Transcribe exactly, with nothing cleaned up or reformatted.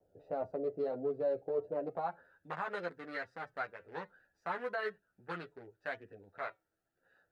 अशा समितिया मुजाय कोच ना निपा महानगर दुनिया संस्थागत वो सामुदायिक बनेको चाकितेको ख